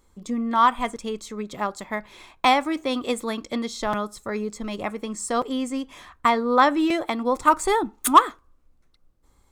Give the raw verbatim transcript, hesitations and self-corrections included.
Do not hesitate to reach out to her. Everything is linked in the show notes for you to make everything so easy. I love you, and we'll talk soon. Mwah!